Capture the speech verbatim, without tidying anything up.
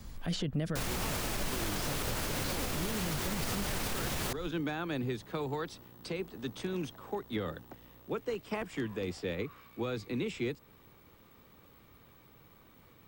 I should never... Rosenbaum and his cohorts taped the tomb's courtyard. What they captured, they say, was initiates